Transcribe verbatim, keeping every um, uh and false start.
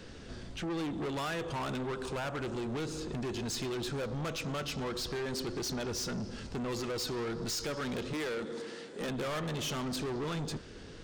to really rely upon and work collaboratively with Indigenous healers who have much, much more experience with this medicine than those of us who are discovering it here. And there are many shamans who are willing to